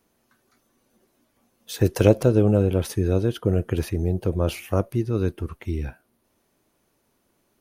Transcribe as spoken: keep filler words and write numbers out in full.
Se trata de una de las ciudades con el crecimiento más rápido de Turquía.